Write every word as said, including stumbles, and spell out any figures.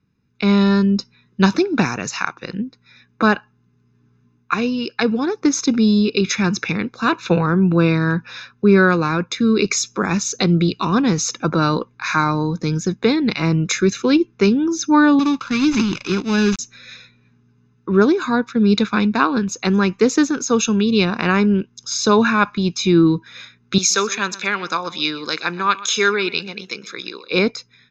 and nothing bad has happened, but I I wanted this to be a transparent platform where we are allowed to express and be honest about how things have been. And truthfully, things were a little crazy. It was really hard for me to find balance. And like, this isn't social media, and I'm so happy to be so transparent with all of you. Like, I'm not curating anything for you. It